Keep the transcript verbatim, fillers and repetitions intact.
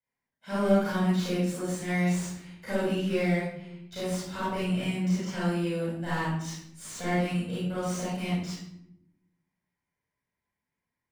Hello, Common Shapes listeners. Cody here, just popping in to tell you that starting April second,